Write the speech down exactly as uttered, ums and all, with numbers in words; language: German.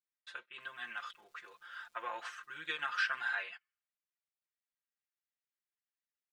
Verbindungen nach Tokio, aber auch Flüge nach Shanghai.